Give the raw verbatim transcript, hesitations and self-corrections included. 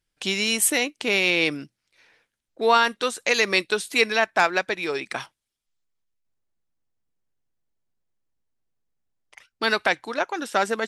Aquí dice que ¿cuántos elementos tiene la tabla periódica? Bueno, calcula cuando estabas en